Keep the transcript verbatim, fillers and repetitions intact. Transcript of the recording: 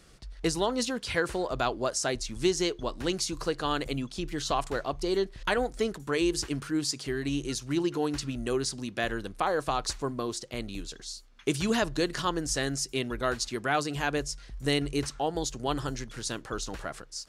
As long as you're careful about what sites you visit, what links you click on, and you keep your software updated, I don't think Brave's improved security is really going to be noticeably better than Firefox for most end users. If you have good common sense in regards to your browsing habits, then it's almost one hundred percent personal preference.